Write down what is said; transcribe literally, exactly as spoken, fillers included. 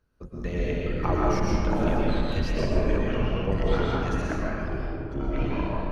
de auscultación exterior por la descarga.